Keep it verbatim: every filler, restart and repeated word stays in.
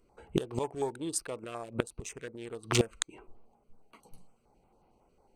jak wokół ogniska dla bezpośredniej rozgrzewki.